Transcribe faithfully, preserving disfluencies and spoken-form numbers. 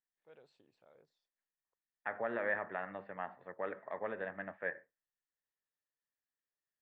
pero sí, ¿sabes? ¿A cuál la ves aplanándose más? O sea, ¿cuál, a cuál le tenés menos fe?